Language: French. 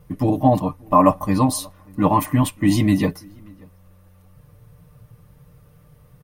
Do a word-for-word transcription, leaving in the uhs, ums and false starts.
et pour rendre, par leur présence, leur influence plus immédiate.